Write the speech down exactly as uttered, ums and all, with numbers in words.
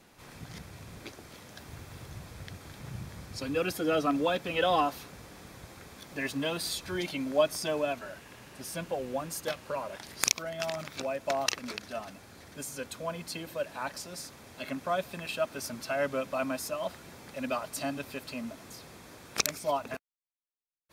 So notice that as I'm wiping it off, there's no streaking whatsoever. It's a simple one-step product. Spray on, wipe off, and you're done. This is a twenty-two foot axis. I can probably finish up this entire boat by myself in about ten to fifteen minutes. Thanks a lot.